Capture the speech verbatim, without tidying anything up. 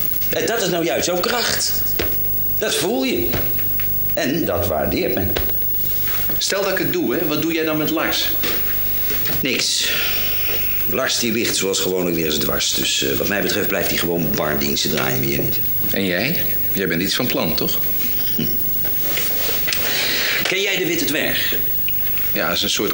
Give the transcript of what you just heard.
En dat is nou juist jouw kracht. Dat voel je. En dat waardeert men. Stel dat ik het doe, hè? Wat doe jij dan met Lars? Niks. Lars die ligt zoals gewoonlijk weer eens dwars. Dus uh, wat mij betreft blijft hij gewoon bardiensten draaien, meer niet. En jij? Jij bent iets van plan, toch? Hm. Ken jij de Witte Dwerg? Ja, dat is een soort